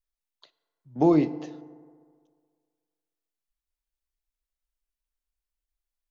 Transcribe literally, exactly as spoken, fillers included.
Vuit.